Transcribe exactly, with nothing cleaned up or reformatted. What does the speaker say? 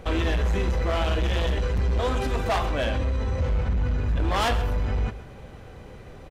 Oh yeah, this bro, yeah. No one gives a fuck, man. In life,